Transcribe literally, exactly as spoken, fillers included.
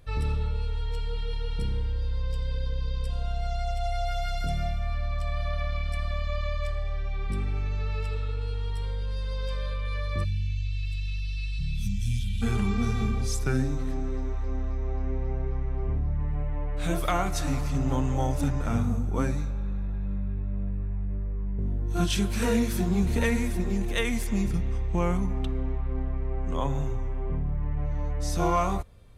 Have I taken on more than I weigh? But you gave and you gave and you gave me the world. No, so I'll